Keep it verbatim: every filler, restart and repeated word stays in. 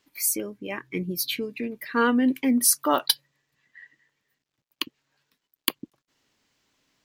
of Sylvia and his children Carmen and Scott.